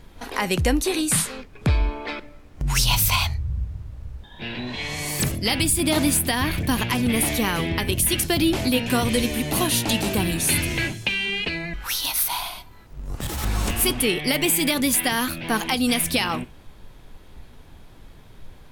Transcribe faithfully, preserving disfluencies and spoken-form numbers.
Avec Tom Kiris. Oui F M. L'abécédaire des stars par Alina Scow. Avec Six Body, les cordes les plus proches du guitariste. Oui F M. C'était l'abécédaire des stars par Alina Scow.